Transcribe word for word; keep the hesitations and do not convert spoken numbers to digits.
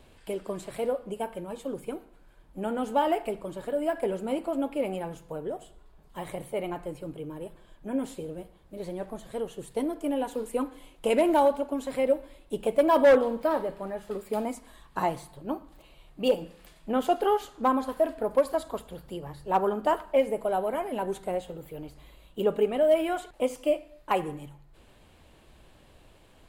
que el consejero diga que no hay solución. No nos vale que el consejero diga que los médicos no quieren ir a los pueblos a ejercer en atención primaria. No nos sirve. Mire, señor consejero, si usted no tiene la solución, que venga otro consejero y que tenga voluntad de poner soluciones a esto, ¿no? Bien, nosotros vamos a hacer propuestas constructivas. La voluntad es de colaborar en la búsqueda de soluciones. Y lo primero de ellos es que hay dinero.